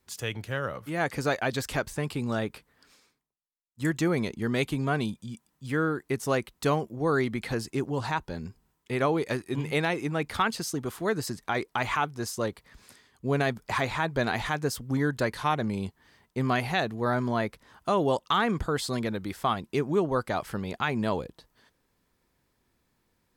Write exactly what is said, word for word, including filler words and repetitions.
it's taken care of. Yeah, because I, I just kept thinking, like, you're doing it. You're making money. You're. It's like, don't worry because it will happen. It always and, and I and like consciously before this is I I have this like when I I had been I had this weird dichotomy in my head where I'm like, oh well, I'm personally going to be fine. It will work out for me. I know it.